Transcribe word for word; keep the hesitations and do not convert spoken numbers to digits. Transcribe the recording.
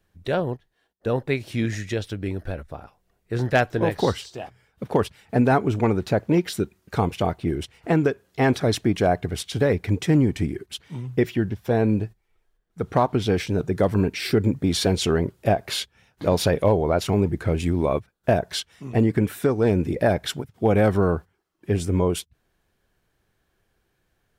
Don't, don't they accuse you just of being a pedophile? Isn't that the well, next of course. step? Of course. And that was one of the techniques that Comstock used and that anti-speech activists today continue to use. Mm-hmm. If you defend the proposition that the government shouldn't be censoring X, they'll say, oh, well, that's only because you love X. Mm-hmm. And you can fill in the X with whatever is the most